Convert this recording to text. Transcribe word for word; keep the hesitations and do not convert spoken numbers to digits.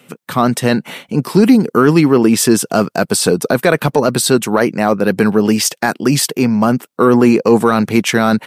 content, including early releases of episodes. I've got a couple episodes right now that have been released at least a month early over on Patreon.